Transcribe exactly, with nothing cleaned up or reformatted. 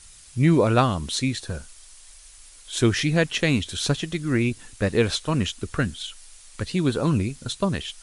New alarm seized her. So she had changed to such a degree that it astonished the prince, but he was only astonished.